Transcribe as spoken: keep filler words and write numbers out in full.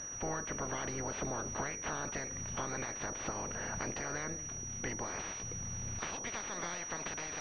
forward to providing you with some more great content on the next episode. Until then, be blessed. I hope you got some value from today's